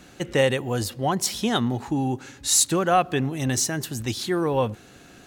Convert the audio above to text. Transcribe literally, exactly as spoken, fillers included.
That it was once him who stood up and, in a sense, was the hero of